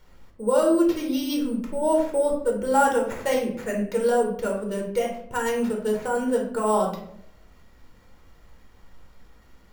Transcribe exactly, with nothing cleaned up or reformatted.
Woe to ye who pour forth the blood of saints and gloat over the death pangs of the sons of God.